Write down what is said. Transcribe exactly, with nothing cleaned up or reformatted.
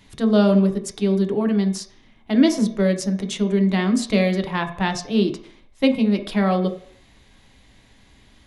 left alone with its gilded ornaments, and Missus Bird sent the children downstairs at half past eight, thinking that Carol looked